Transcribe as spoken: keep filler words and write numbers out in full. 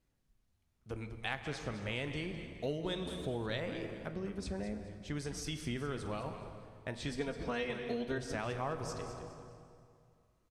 The actress from Mandy, Olwen Foray, I believe is her name. She was in Sea Fever as well. And she's going to play an older Sally Harvesting.